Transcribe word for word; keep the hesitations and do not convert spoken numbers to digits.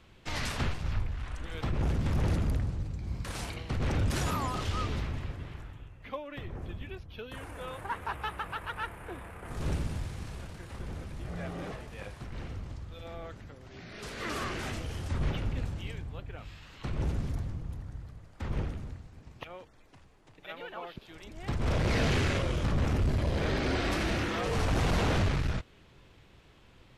Good. Cody, did you just kill yourself? You definitely did. Oh, Cody. He's confused. Look at him. Nope. Is anyone else shooting him?